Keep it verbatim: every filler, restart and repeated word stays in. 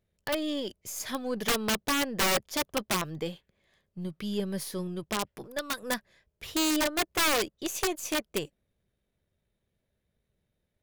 ꯑꯩ ꯁꯃꯨꯗ꯭ꯔ ꯃꯄꯥꯟꯗ ꯆꯠꯄ ꯄꯥꯝꯗꯦ꯫ ꯅꯨꯄꯤ ꯑꯃꯁꯨꯡ ꯅꯨꯄꯥ ꯄꯨꯝꯅꯃꯛꯅ ꯐꯤ ꯑꯃꯠꯇ ꯏꯁꯦꯠ ꯁꯦꯠꯇꯦ꯫